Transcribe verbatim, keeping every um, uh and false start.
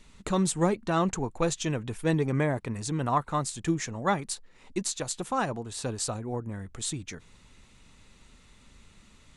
comes right down to a question of defending Americanism and our constitutional rights, it's justifiable to set aside ordinary procedure.